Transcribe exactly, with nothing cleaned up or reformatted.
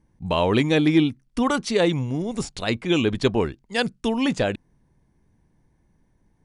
Bowling അല്ലിയിൽ തുടർച്ചയായി മൂന്ന് സ്ട്രൈക്കുകൾ ലഭിച്ചപ്പോൾ ഞാൻ തുള്ളിച്ചാടി.